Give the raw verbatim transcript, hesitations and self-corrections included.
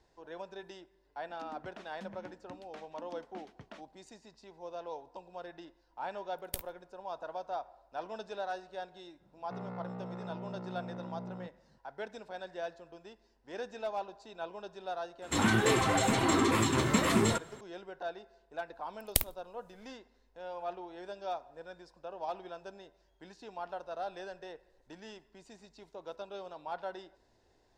రేవంత్ రెడ్డి ఆయన అభ్యర్థిని ఆయన ప్రకటించడము, మరోవైపు పిసిసి చీఫ్ హోదాలో ఉత్తమ్ కుమార్ రెడ్డి ఆయన ఒక అభ్యర్థిని ప్రకటించడము, ఆ తర్వాత నల్గొండ జిల్లా రాజకీయానికి మాత్రమే పరిమితం ఇది. నల్గొండ జిల్లా నేతలు మాత్రమే అభ్యర్థిని ఫైనల్ చేయాల్సి ఉంటుంది. వేరే జిల్లా వాళ్ళు వచ్చి నల్గొండ జిల్లా రాజకీయాన్ని ఎందుకు ఏలు పెట్టాలి ఇలాంటి కామెంట్లు వస్తున్న తరంలో ఢిల్లీ వాళ్ళు ఏ విధంగా నిర్ణయం తీసుకుంటారు, వాళ్ళు వీళ్ళందరినీ పిలిచి మాట్లాడతారా, లేదంటే ఢిల్లీ పిసిసి చీఫ్తో గతంలో ఏమైనా మాట్లాడి